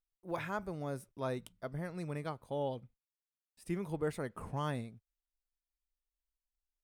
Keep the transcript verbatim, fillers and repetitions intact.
what happened was, like, apparently when it got called, Stephen Colbert started crying.